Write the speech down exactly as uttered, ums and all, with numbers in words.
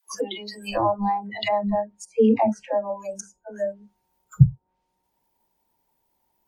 Click into the online agenda. See external links below.